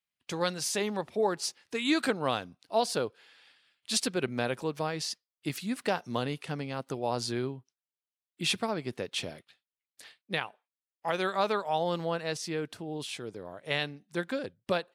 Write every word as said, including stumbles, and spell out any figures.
to run the same reports that you can run. Also, just a bit of medical advice. If you've got money coming out the wazoo, you should probably get that checked. Now, are there other all-in-one S E O tools? Sure there are, and they're good. But